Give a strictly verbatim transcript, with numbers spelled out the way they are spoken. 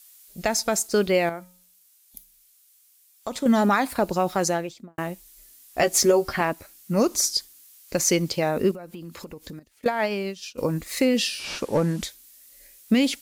das, was so der Otto-Normalverbraucher, sage ich mal, als Low Carb nutzt, das sind ja überwiegend Produkte mit Fleisch und Fisch und Milch,